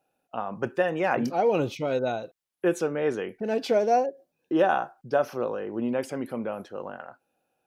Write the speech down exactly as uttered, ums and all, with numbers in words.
Um, but then, yeah. You, I want to try that. It's amazing. Can I try that? Yeah, definitely. When you next time you come down to Atlanta.